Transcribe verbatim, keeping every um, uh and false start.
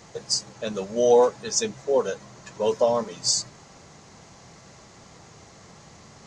and the war is important to both armies.